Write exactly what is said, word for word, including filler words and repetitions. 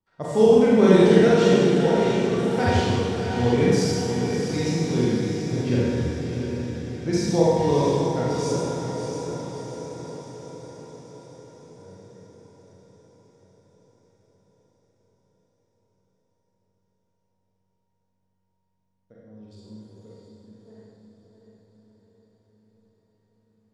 A four-minute word introduction for a professional audience. Please include a joke. This is what we'll have to say. Technology is a wonderful thing.